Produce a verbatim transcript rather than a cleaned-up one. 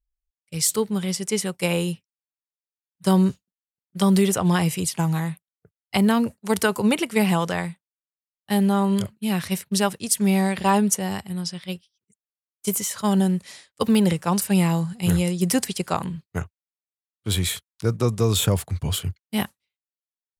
okay, stop maar eens, het is oké. Okay. Dan, dan duurt het allemaal even iets langer. En dan wordt het ook onmiddellijk weer helder. En dan ja. Ja, geef ik mezelf iets meer ruimte. En dan zeg ik, dit is gewoon een wat mindere kant van jou. En ja. je, je doet wat je kan. Ja, precies. Dat, dat, dat is zelfcompassie. Ja.